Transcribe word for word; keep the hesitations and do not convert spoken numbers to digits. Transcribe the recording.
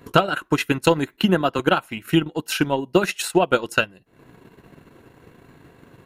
W portalach poświęconych kinematografii film otrzymał dość słabe oceny.